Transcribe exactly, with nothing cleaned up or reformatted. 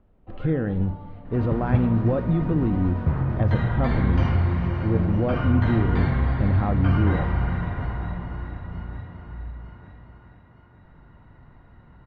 Caring is aligning what you believe as a company with what you do and how you do it.